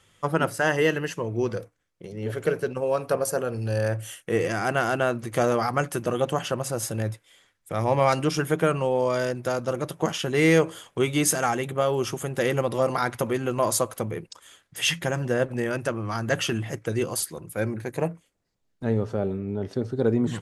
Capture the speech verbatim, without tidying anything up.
الثقافة نفسها هي اللي مش موجودة. يعني فكرة ان هو انت مثلا آه، آه، انا انا ك- عملت درجات وحشة مثلا السنة دي، فهو ما عندوش الفكرة انه انت درجاتك وحشة ليه، ويجي يسأل عليك بقى ويشوف انت ايه اللي متغير معاك، طب ايه اللي ناقصك، طب ايه. مفيش الكلام ده يا ابني، انت ما عندكش الحتة دي اصلا، فاهم الفكرة؟ ايوه فعلا، الف- الفكره دي مش